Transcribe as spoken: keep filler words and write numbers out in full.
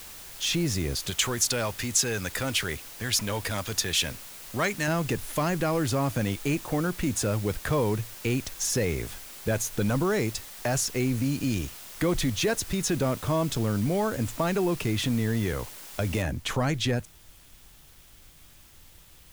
Cheesiest Detroit-style pizza in the country. There's no competition. Right now, get five dollars off any eight-corner pizza with code eight save. That's the number eight, S A V E. Go to jets pizza dot com to learn more and find a location near you. Again, try Jet.